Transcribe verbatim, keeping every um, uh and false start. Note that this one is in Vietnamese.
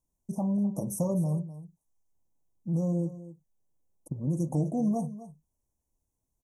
Trong Cảnh Sơn này, nơi kiểu như cái cố cung ấy.